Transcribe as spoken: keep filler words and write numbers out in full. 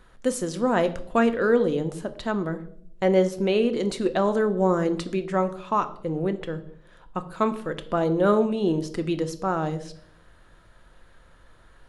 This is ripe quite early in September, and is made into elder wine to be drunk hot in winter, a comfort by no means to be despised.